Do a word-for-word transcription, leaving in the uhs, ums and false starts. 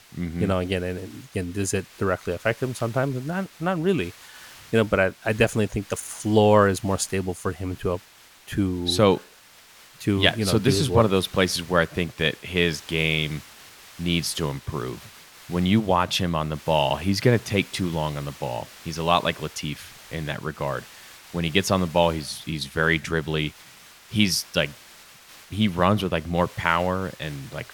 Mm-hmm. You know, again, and, and again, does it directly affect him sometimes? Not, not really. You know, but I, I definitely think the floor is more stable for him to, to so, to yeah. You know, so this is work. One of those places where I think that his game needs to improve. When you watch him on the ball, he's going to take too long on the ball. He's a lot like Latif in that regard. When he gets on the ball, he's he's very dribbly. He's like he runs with like more power and like